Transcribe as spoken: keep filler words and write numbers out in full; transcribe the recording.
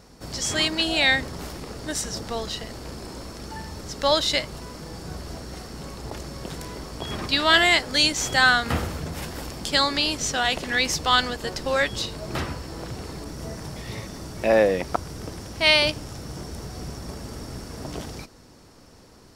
Just leave me here. This is bullshit. It's bullshit. Do you want to at least, um, kill me so I can respawn with a torch? Hey. Hey.